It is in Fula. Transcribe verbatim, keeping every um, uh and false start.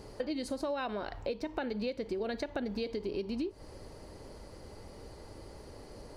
ɗiɗi so sowama e capanɗe jeetati wona capanɗe jeetati e ɗiɗi